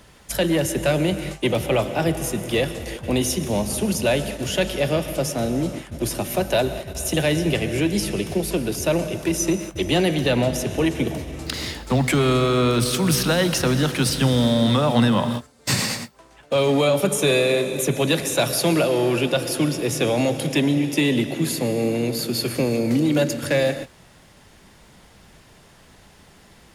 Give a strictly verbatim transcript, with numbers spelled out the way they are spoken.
Australia s'est armée et il va falloir arrêter cette guerre. On est ici devant un Souls-like où chaque erreur face à un ennemi vous sera fatale. Steel Rising arrive jeudi sur les consoles de salon et P C et bien évidemment c'est pour les plus grands. Donc euh, Souls-like, ça veut dire que si on meurt, on est mort. Euh, ouais, en fait, c'est, c'est pour dire que ça ressemble au jeu Dark Souls et c'est vraiment tout est minuté, les coups sont, se, se font au millimètre près.